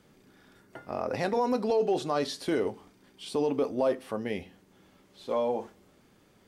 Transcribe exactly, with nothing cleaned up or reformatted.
Uh, the handle on the Global's nice too, just a little bit light for me. So